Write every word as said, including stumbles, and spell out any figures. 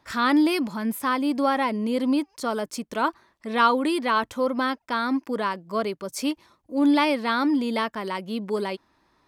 खानले भन्सालीद्वारा निर्मित चलचित्र राउडी राठौरमा काम पुरा गरेपछि उनलाई राम लीलाका लागि बोलाइयो।